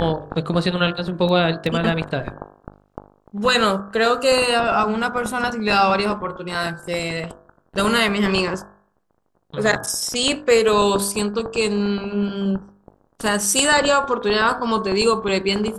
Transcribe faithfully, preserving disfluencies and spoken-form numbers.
O es como haciendo un alcance un poco al tema de las amistades. Bueno, creo que a a una persona sí le he dado varias oportunidades de, de una de mis amigas. O sea, Ujú. sí, pero siento que, mm, o sea, sí daría oportunidades, como te digo, pero es bien difícil.